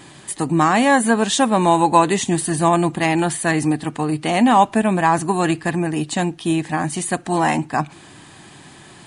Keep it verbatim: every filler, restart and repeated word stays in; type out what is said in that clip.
petnaestog maja završavamo ovogodišnju sezonu prenosa iz Metropolitena operom Razgovori Karmelićanki Francisa Poulenca.